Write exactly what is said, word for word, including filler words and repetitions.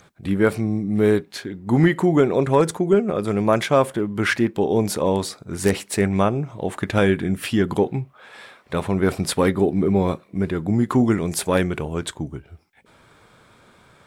Die werfen mit Gummikugeln und Holzkugeln. Also eine Mannschaft besteht bei uns aus sechzehn Mann, aufgeteilt in vier Gruppen. Davon werfen zwei Gruppen immer mit der Gummikugel und zwei mit der Holzkugel.